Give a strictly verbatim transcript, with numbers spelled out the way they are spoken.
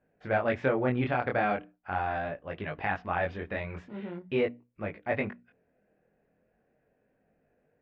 It's about like, so when you talk about uh, like, you know, past lives or things, mm-hmm. it like, I think